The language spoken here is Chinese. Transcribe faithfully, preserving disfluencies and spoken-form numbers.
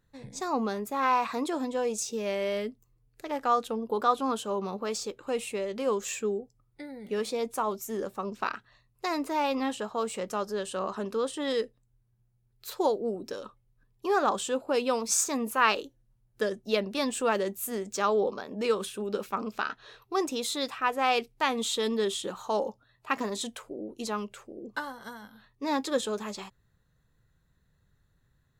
嗯、像我们在很久很久以前，大概高中国高中的时候，我们会写会学六书，嗯，有一些造字的方法，但在那时候学造字的时候，很多是错误的，因为老师会用现在的演变出来的字教我们六书的方法。问题是他在诞生的时候，他可能是图一张图，嗯嗯，那这个时候他才